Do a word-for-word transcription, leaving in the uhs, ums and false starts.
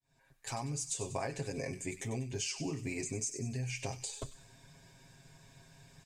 kam es zur weiteren Entwicklung des Schulwesens in der Stadt.